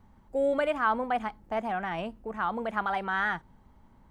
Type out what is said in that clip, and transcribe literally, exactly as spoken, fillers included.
กูไม่ได้ถามมึงไปไปแถวไหนกูถามว่ามึงไปทำอะไรมา